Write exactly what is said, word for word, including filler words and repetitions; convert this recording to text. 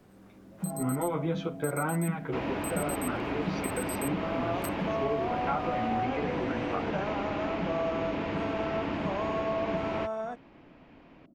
Una nuova via sotterranea che lo porterà ad immergersi per sempre nel sottosuolo della casa e morire come il padre.